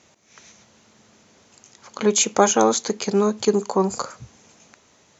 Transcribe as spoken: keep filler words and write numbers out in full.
включи пожалуйста кино кинг конг